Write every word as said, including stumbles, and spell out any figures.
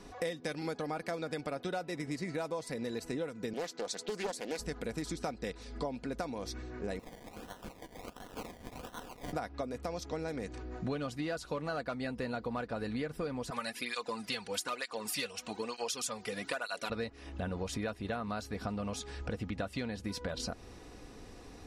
El termómetro marca una temperatura de dieciséis grados en el exterior de nuestros estudios en este preciso instante. Completamos la Conectamos con la EMET. Buenos días, jornada cambiante en la comarca del Bierzo. Hemos amanecido con tiempo estable, con cielos poco nubosos, aunque de cara a la tarde la nubosidad irá a más, dejándonos precipitaciones dispersas.